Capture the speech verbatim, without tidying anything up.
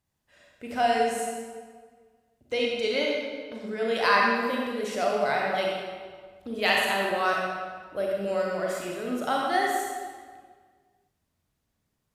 because they didn't really add anything to the show where I'm like, yes, I want like more and more seasons of this.